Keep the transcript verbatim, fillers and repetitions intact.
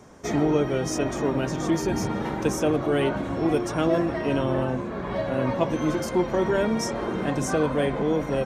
From all over central Massachusetts to celebrate all the talent in our um, public music school programs and to celebrate all of the